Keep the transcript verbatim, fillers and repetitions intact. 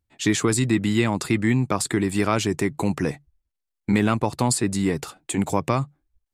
J'ai choisi des billets en tribune parce que les virages étaient complets. Mais l'important c'est d'y être, tu ne crois pas ?